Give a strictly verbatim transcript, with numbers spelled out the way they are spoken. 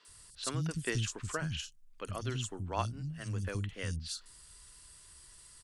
Some of the fish were fresh, but others were rotten and without heads.